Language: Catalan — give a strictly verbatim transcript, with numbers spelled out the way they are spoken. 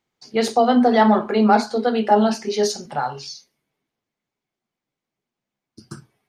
I es poden tallar molt primes tot evitant les tiges centrals.